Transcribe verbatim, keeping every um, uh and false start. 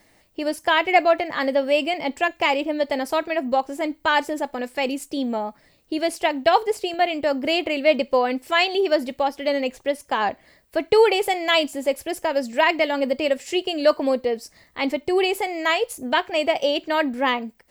He was carted about in another wagon. A truck carried him with an assortment of boxes and parcels upon a ferry steamer. He was trucked off the steamer into a great railway depot, and finally he was deposited in an express car. For two days and nights, this express car was dragged along at the tail of shrieking locomotives, and for two days and nights, Buck neither ate nor drank.